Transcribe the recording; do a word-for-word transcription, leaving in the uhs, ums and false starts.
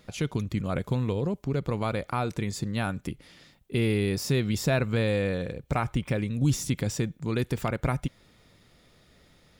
Cioè continuare con loro oppure provare altri insegnanti. E se vi serve pratica linguistica, se volete fare pratica